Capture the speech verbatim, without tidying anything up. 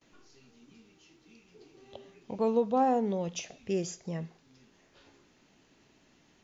голубая ночь песня